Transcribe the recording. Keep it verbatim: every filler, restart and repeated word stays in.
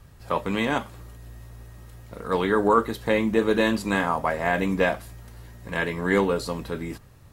It's helping me out. That earlier work is paying dividends now by adding depth and adding realism to these